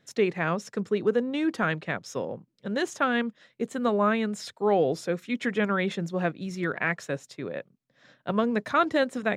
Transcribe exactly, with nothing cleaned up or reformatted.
State House, complete with a new time capsule. And this time, it's in the Lion's Scroll, so future generations will have easier access to it. Among the contents of that